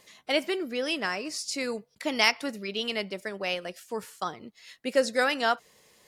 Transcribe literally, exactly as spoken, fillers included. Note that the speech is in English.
And it's been really nice to connect with reading in a different way, like for fun. Because growing up,